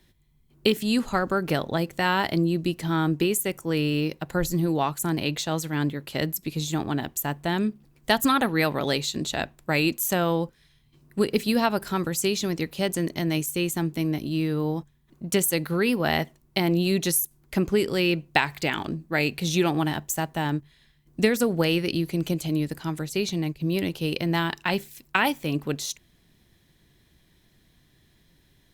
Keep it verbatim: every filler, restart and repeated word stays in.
If you harbor guilt like that and you become basically a person who walks on eggshells around your kids because you don't want to upset them, that's not a real relationship, right? So if you have a conversation with your kids and, and they say something that you disagree with and you just completely back down, right? Because you don't want to upset them, there's a way that you can continue the conversation and communicate. And that I, I think would